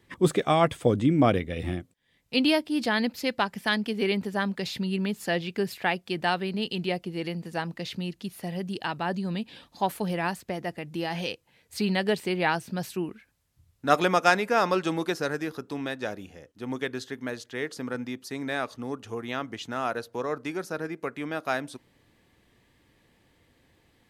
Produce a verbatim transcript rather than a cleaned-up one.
उसके आठ फौजी मारे गए हैं। इंडिया की जानिब से पाकिस्तान के ज़ेर इंतज़ाम कश्मीर में सर्जिकल स्ट्राइक के दावे ने इंडिया के ज़ेर इंतज़ाम कश्मीर की सरहदी आबादियों में खौफ व हिरास पैदा कर दिया है। श्रीनगर से रियाज मसरूर। नक़ल मकानी का अमल जम्मू के सरहदी खित्तों में जारी है। जम्मू के डिस्ट्रिक्ट मजिस्ट्रेट सिमरनदीप सिंह ने अखनूर, झोड़ियाँ, बिश्ना, आरएसपुर और दीगर सरहदी पट्टियों में कायम